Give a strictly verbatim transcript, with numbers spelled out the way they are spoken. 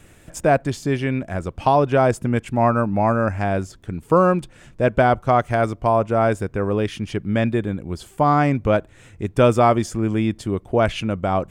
that decision, has apologized to Mitch Marner. Marner has confirmed that Babcock has apologized, that their relationship mended and it was fine, but it does obviously lead to a question about